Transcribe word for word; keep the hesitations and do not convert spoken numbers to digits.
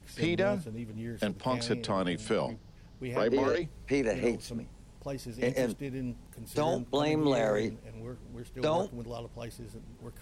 PETA and, and Punxsutawney Phil. We right, Marty? PETA hates me. Places interested and, in don't blame Larry. And, and we're, we're still don't, working with a lot of places. And we're